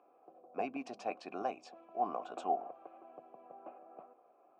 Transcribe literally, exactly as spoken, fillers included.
may be detected late or not at all.